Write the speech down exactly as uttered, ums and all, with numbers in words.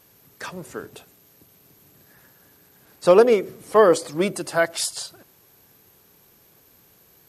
comfort. So let me first read the text